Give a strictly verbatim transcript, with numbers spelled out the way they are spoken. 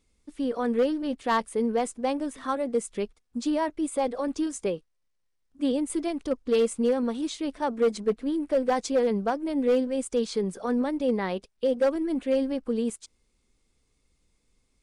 on railway tracks in West Bengal's Howrah district, G R P said on Tuesday. The incident took place near Maheshrekha Bridge between Kalgachiyar and Bagnan railway stations on Monday night, a government railway police